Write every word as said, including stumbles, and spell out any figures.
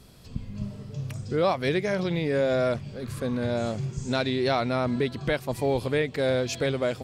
Ja, weet ik eigenlijk niet. Uh, ik vind uh, na, die, ja, na een beetje pech van vorige week uh, spelen wij